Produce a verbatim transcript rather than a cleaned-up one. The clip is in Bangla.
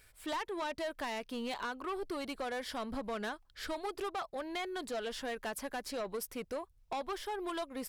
ফ্ল্যাট ওয়াটার কায়াকিংয়ে আগ্রহ তৈরি করার সম্ভাবনা সমুদ্র বা অন্যান্য জলাশয়ের কাছাকাছি অবস্থিত অবসরমূলক